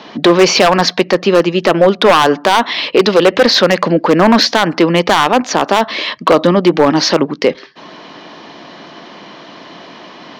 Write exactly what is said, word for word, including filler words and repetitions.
dove si ha un'aspettativa di vita molto alta e dove le persone comunque, nonostante un'età avanzata, godono di buona salute.